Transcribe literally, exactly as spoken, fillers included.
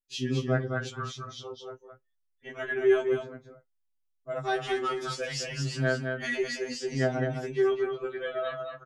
Shield by Hallelujah.